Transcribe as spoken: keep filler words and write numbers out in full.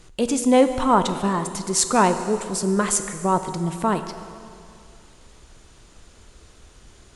It is no part of ours to describe what was a massacre rather than a fight.